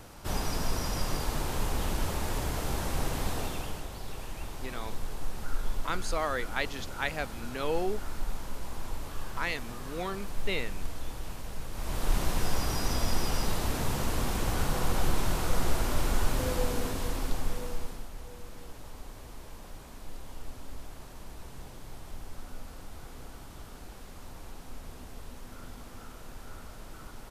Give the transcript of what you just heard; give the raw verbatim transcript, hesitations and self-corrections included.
You know, I'm sorry, I just, I have no, I am worn thin.